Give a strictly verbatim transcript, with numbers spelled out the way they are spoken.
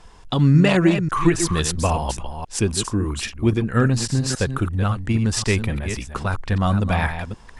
"A Merry Christmas, Bob," said Scrooge, with an earnestness that could not be mistaken as he clapped him on the back.